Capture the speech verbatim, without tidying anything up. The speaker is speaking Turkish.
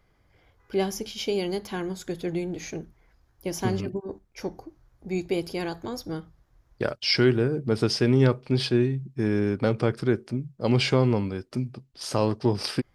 Plastik şişe yerine termos götürdüğünü düşün. Ya Hı sence hı. bu çok büyük bir etki yaratmaz mı? Ya şöyle mesela senin yaptığın şey e, ben takdir ettim ama şu anlamda ettim. Sağlıklı oldu.